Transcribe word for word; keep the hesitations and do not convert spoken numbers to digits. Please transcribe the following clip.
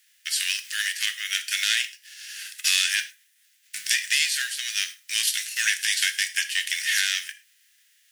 So we're going to be talking about that tonight. Uh, and th these are some of the most important things I think that you can have